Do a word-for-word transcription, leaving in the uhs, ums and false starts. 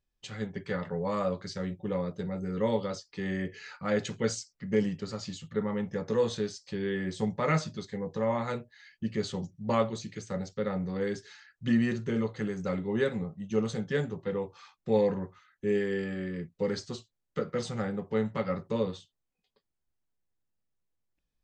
mucha gente que ha robado, que se ha vinculado a temas de drogas, que ha hecho pues delitos así supremamente atroces, que son parásitos, que no trabajan y que son vagos y que están esperando es vivir de lo que les da el gobierno. Y yo los entiendo, pero por, eh, por estos pe- personajes no pueden pagar todos.